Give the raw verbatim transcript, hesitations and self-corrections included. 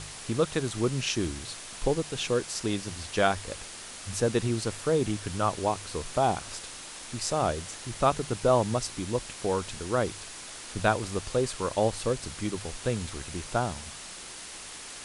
He looked at his wooden shoes, pulled at the short sleeves of his jacket, and said that he was afraid he could not walk so fast. Besides, he thought that the bell must be looked for to the right, for that was the place where all sorts of beautiful things were to be found.